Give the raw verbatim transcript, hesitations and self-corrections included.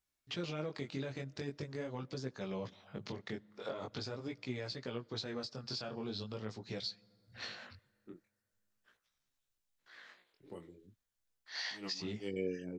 hecho, es raro que aquí la gente tenga golpes de calor, eh, porque a pesar de que hace calor, pues hay bastantes árboles donde refugiarse. Pues bien, menos mal Sí, que